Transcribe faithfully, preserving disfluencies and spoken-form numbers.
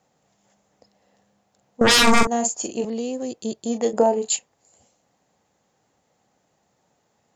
война насти ивлеевой и иды галич